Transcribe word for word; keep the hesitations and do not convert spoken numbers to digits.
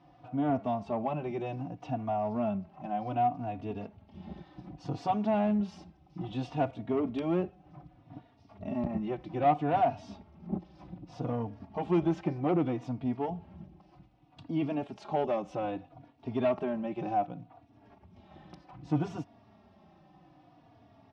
marathon, so I wanted to get in a ten mile run, and I went out and I did it. So sometimes you just have to go do it, and you have to get off your ass. So hopefully this can motivate some people, even if it's cold outside, to get out there and make it happen. So this is